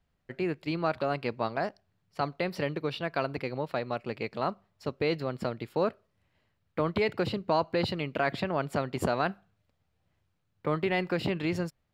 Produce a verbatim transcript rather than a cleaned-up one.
இது த்ரீ மார்க்கில் தான் கேட்பாங்க. சம்டைம்ஸ் ரெண்டு கொஷினாக கலந்து கேட்கும்போது ஃபைவ் மார்க்கில் கேட்கலாம். So page one seventy four. Twenty eighth question population interaction one seventy seven. Twenty ninth question reasons